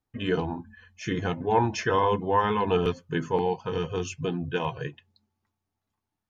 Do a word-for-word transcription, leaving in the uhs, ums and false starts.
Young, she had one child while on Earth before her husband died.